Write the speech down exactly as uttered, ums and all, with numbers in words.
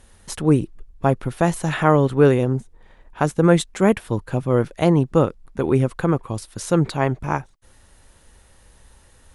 Last Weep by Professor Harold Williams has the most dreadful cover of any book that we have come across for some time past.